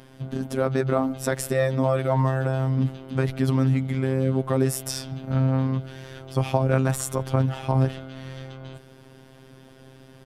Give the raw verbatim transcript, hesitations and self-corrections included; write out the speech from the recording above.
Det tror jeg blir bra. sekstien år gammel, um, virker som en hyggelig vokalist. Um, så har jeg lest at han har